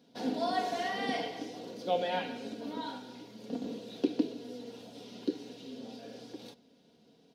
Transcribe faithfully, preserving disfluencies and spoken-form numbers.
Let's go, Matt.